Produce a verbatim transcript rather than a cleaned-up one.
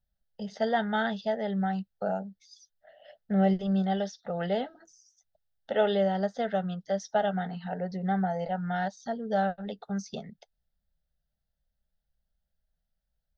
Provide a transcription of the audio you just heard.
Esa es la magia del mindfulness. No elimina los problemas, pero le da las herramientas para manejarlos de una manera más saludable y consciente.